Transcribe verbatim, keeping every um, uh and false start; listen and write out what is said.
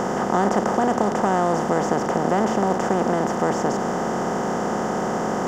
onto clinical trials versus conventional treatments versus